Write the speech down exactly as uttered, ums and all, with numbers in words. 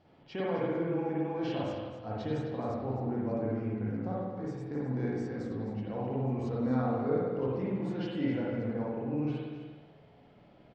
Cel mai târziu în o mie nouă sute nouăzeci și șase. Acest transport public va trebui implementat pe sistemul de sensuri lungi. Autobuzul să meargă, tot timpul să știe dacă îți vine autobuzul